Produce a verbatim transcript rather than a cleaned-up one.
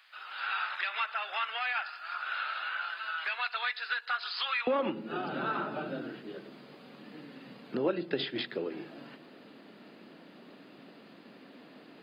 بیا ما ته افغان وایاست بیا ما ته وایي چې زه تاسو زوی وم نو ولې تشویش کوئ